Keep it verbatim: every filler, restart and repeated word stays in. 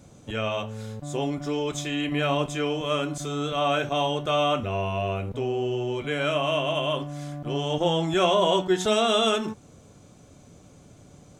呀，颂主奇妙救恩，慈爱浩大难度量，荣耀归神。